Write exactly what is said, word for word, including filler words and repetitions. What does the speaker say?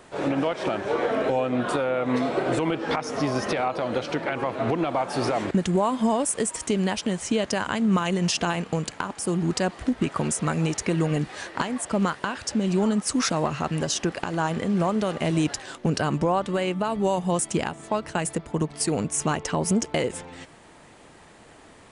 und in Deutschland. Und ähm, somit passt dieses Theater und das Stück einfach wunderbar zusammen. Mit War Horse ist dem National Theatre ein Meilenstein und absoluter Publikumsmagnet gelungen. eins Komma acht Millionen Zuschauer haben das Stück allein in London erlebt. Und am Broadway war War Horse die erfolgreichste Produktion zweitausendelf.